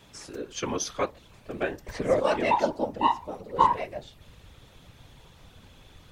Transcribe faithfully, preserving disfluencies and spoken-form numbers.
chamou-se Rot também. Rot é aquele comprido com duas pegas.